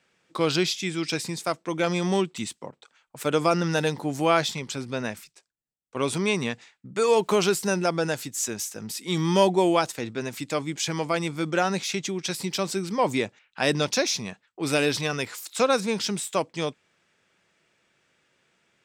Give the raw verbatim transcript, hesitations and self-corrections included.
korzyści z uczestnictwa w programie Multisport, oferowanym na rynku właśnie przez Benefit. Porozumienie było korzystne dla Benefit Systems i mogło ułatwiać Benefitowi przejmowanie wybranych sieci uczestniczących w zmowie, a jednocześnie uzależnianych w coraz większym stopniu od